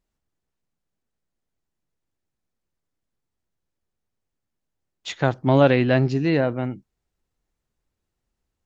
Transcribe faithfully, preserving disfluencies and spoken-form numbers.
Çıkartmalar eğlenceli ya, ben